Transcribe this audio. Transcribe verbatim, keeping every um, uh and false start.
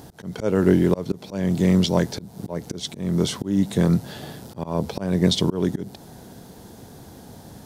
competitor. You love to play in games like to, like this game this week and uh, playing against a really good team.